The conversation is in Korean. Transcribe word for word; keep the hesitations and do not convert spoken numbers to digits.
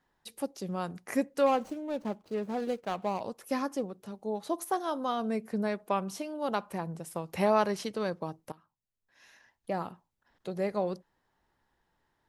싶었지만 그 또한 식물 잡지에 살릴까 봐 어떻게 하지 못하고 속상한 마음에 그날 밤 식물 앞에 앉아서 대화를 시도해 보았다. 야, 너 내가 어,